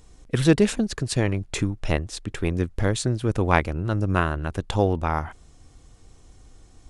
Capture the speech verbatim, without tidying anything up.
It was a difference concerning two pence between the persons with the wagon and the man at the toll bar.